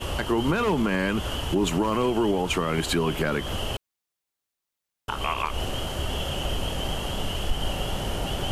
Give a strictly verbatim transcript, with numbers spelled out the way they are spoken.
Sacramento man was run over while trying to steal a caddy.